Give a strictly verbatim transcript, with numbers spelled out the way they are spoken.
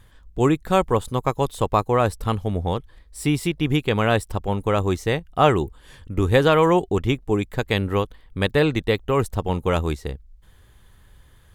পৰীক্ষাৰ প্ৰশ্নকাকত ছপা কৰা স্থানসমূহত চিচিটিভি কেমেৰা স্থাপন কৰা হৈছে আৰু দুহেজাৰৰো অধিক পৰীক্ষা কেন্দ্ৰত মেটেল ডিটেক্টৰ স্থাপন কৰা হৈছে।